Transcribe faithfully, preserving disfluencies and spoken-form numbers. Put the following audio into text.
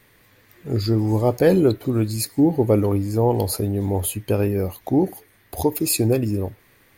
Je vous rappelle tout le discours valorisant l'enseignement supérieur court, professionnalisant.